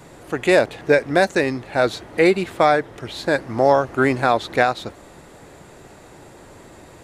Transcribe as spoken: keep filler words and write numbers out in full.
forget that methane has eighty-five percent more greenhouse gas effect